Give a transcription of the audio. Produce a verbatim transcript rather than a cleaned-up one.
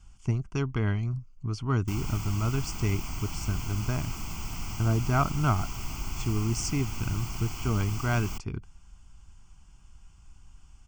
think their bearing was worthy of the mother state which sent them there, and I doubt not she will receive them with joy and gratitude.